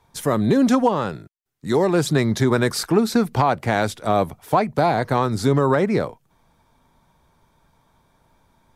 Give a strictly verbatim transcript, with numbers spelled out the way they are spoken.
From noon to one, you're listening to an exclusive podcast of Fight Back on Zoomer Radio.